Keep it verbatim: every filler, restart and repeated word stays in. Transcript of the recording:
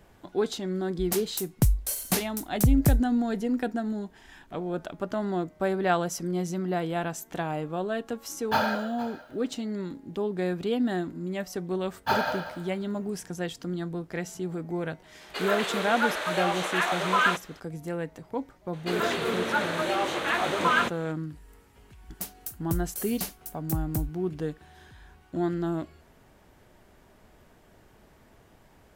Очень многие вещи прям один к одному, один к одному. Вот. А потом появлялась у меня земля, я расстраивала это все, но очень долгое время у меня все было впритык. Я не могу сказать, что у меня был красивый город. Я очень радуюсь, когда у вас есть возможность вот как сделать хоп побольше. Вот, э, монастырь, по-моему, Будды, он